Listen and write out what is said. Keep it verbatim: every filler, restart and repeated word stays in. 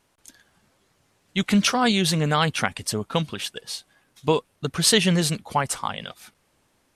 You can try using an eye tracker to accomplish this, but the precision isn't quite high enough.